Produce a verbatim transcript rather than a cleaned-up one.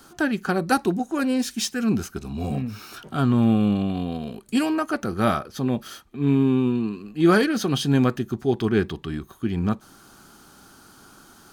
あたりからだと僕は認識してるんですけども、うん、あのいろんな方がそのうーんいわゆるそのシネマティックポートレートという括りになって